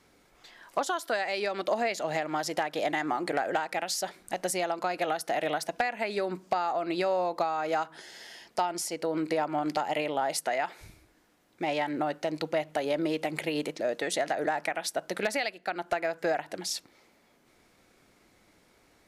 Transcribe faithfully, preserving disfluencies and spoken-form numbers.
Osastoja ei ole, mutta oheisohjelmaa sitäkin enemmän on kyllä yläkerrassa. Että siellä on kaikenlaista erilaista perhejumppaa, on joogaa ja tanssituntia monta erilaista ja meidän noiden tubettajien meet and greetit löytyy sieltä yläkerrasta. Että kyllä sielläkin kannattaa käydä pyörähtämässä.